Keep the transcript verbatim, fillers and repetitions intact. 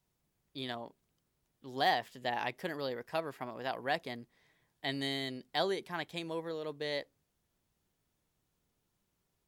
you know, left that I couldn't really recover from it without wrecking. And then Elliot kind of came over a little bit.